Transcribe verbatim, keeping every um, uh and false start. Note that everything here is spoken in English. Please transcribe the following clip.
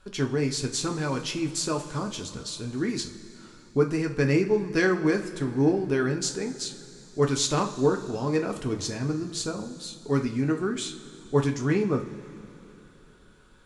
Such a race had somehow achieved self-consciousness and reason. Would they have been able therewith to rule their instincts, or to stop work long enough to examine themselves, or the universe, or to dream of